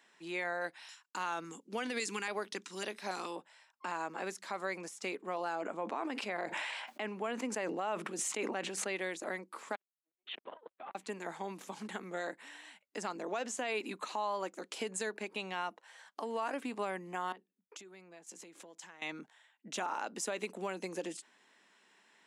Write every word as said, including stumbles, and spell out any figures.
year. Um, one of the reasons when I worked at Politico, um, I was covering the state rollout of Obamacare. And one of the things I loved was state legislators are incredible. Often their home phone number is on their website. You call, like their kids are picking up. A lot of people are not doing this as a full-time job. So I think one of the things that is